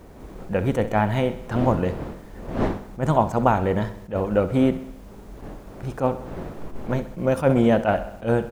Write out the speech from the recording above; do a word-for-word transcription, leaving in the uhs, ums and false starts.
เดี๋ยวพี่จัดการให้ทั้งหมดเลยไม่ต้องออกสักบาทเลยนะเดี๋ยวเดี๋ยวพี่พี่ก็ไม่ไม่ค่อยมีอะแต่เออ